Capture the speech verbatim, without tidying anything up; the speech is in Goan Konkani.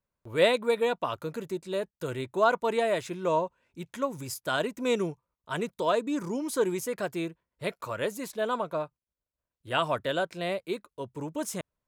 वेगवेगळ्या पाककृतींतले तरेकवार पर्याय आशिल्लो इतलो विस्तारीत मेनू आनी तोय बी रूम सर्विसेखातीर हें खरेंच दिसलेंना म्हाका. ह्या हॉटेलांतलें एक अपरूपच हें!